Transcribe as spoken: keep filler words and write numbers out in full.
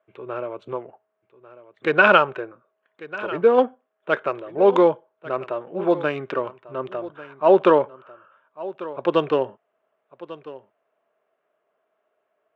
to nahrávať znovu. Keď nahrám ten to video, tak tam dám logo, dám tam úvodné intro, dám tam outro a potom to